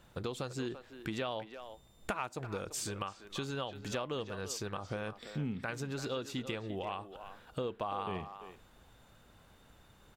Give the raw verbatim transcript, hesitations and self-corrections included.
都算是比较大众的尺码，就是那种比较热门的尺码，可能男生就是 二七点五 啊、二八啊。